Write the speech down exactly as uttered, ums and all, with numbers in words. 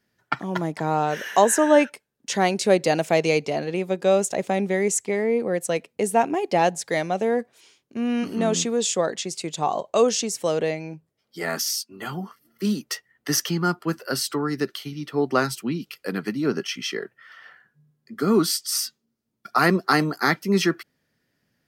Oh my God. Also, like, trying to identify the identity of a ghost, I find very scary, where it's like, is that my dad's grandmother? Mm, mm-hmm. No, she was short. She's too tall. Oh, she's floating. Yes. No feet. This came up with a story that Katie told last week in a video that she shared. Ghosts. I'm I'm acting as your